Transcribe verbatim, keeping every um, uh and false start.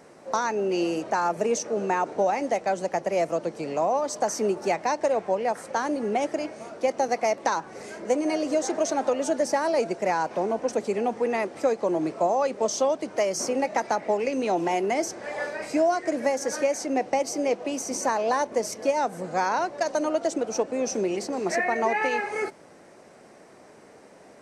Πάνι τα βρίσκουμε από έντεκα έως δεκατρία ευρώ το κιλό. Στα συνοικιακά κρεοπολία φτάνει μέχρι και τα δεκαεπτά. Δεν είναι λίγοι όσοι προσανατολίζονται σε άλλα είδη κρεάτων, όπως το χοιρινό που είναι πιο οικονομικό. Οι ποσότητες είναι κατά πολύ μειωμένες. Πιο ακριβές σε σχέση με πέρσι είναι επίσης σαλάτες και αυγά. Καταναλωτές με τους οποίους μιλήσαμε μας είπαν ότι